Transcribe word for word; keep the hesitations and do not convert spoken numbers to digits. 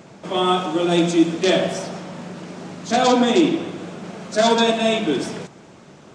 Fire-related deaths. Tell me, tell their neighbours,